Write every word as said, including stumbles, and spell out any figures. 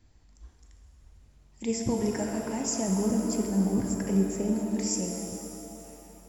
Республика Хакасия, город Черногорск, лицей номер семь.